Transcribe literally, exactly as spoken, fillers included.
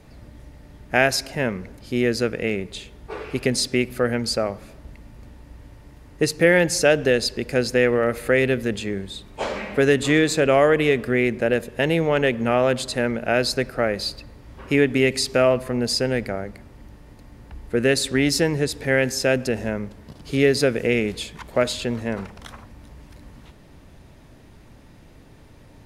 Ask him, he is of age. He can speak for himself." His parents said this because they were afraid of the Jews, for the Jews had already agreed that if anyone acknowledged him as the Christ, he would be expelled from the synagogue. For this reason, his parents said to him, "He is of age, question him."